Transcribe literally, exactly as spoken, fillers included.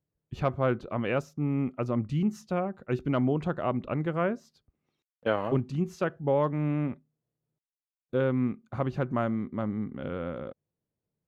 ich habe halt am ersten, also am Dienstag, also ich bin am Montagabend angereist. Ja. Und Dienstagmorgen ähm, habe ich halt meinem, meinem äh,